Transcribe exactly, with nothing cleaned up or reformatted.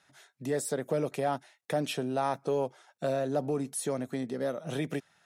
di essere quello che ha cancellato eh, l'abolizione, quindi di aver ripristinato